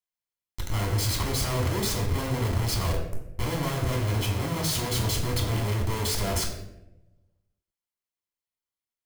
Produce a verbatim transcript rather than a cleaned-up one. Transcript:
Alright, this is Chris Howard, host of Penguin and Chris Howard. Any mind blank energy, one less source of responsibility, any bro stats.